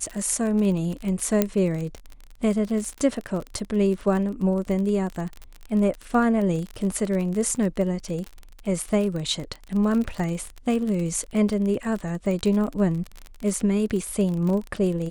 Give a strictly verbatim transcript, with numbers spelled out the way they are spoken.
are so many and so varied that it is difficult to believe one more than the other, and that finally, considering this nobility as they wish it, in one place they lose and in the other they do not win, as may be seen more clearly